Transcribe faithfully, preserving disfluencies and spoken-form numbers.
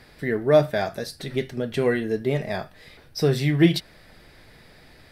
for your rough out. That's to get the majority of the dent out. So as you reach